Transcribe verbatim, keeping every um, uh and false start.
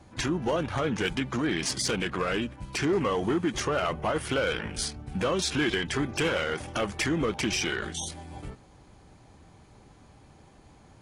to one hundred degrees centigrade, tumor will be trapped by flames, thus leading to death of tumor tissues.